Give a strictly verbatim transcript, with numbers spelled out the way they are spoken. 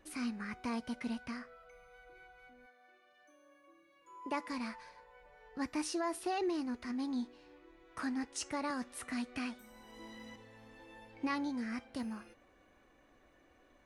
さえも与えてくれた。だから私は生命のためにこの力を使いたい。何があっても